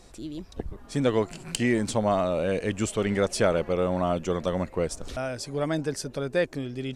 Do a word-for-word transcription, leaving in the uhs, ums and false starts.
Ecco. Sindaco, chi insomma è, è giusto ringraziare per una giornata come questa? Eh, sicuramente il settore tecnico, il dirigente